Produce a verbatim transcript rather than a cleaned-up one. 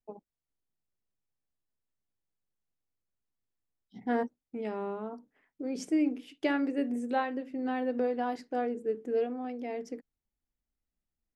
Heh, ya. İşte küçükken bize dizilerde, filmlerde böyle aşklar izlettiler ama gerçek.